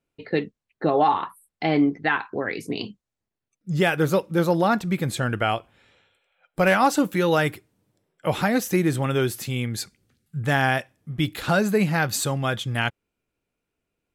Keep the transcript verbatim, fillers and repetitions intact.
could go off. And that worries me. Yeah, there's a, there's a lot to be concerned about. But I also feel like Ohio State is one of those teams that, because they have so much natural